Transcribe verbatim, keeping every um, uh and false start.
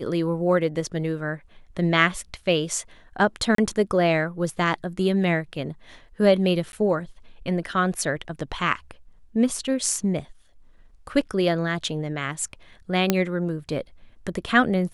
rewarded this maneuver. The masked face, upturned to the glare, was that of the American, who had made a fourth in the concert of the pack, Mister Smith. Quickly unlatching the mask, Lanyard removed it, but the countenance